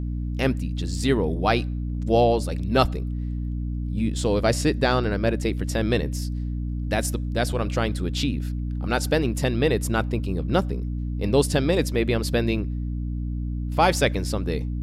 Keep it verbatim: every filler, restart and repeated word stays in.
Empty, just zero, white walls, like nothing. You so if I sit down and I meditate for ten minutes, that's the that's what I'm trying to achieve. I'm not spending ten minutes not thinking of nothing. In those ten minutes, maybe I'm spending five seconds someday